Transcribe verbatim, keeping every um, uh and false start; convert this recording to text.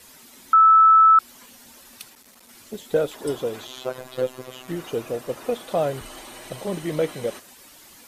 This test is a second test with a spew sigil, but this time I'm going to be making a